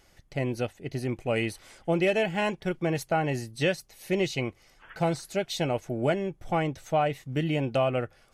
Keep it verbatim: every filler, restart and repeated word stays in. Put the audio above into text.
tens of its employees. On the other hand, Turkmenistan is just finishing construction of one point five billion dollars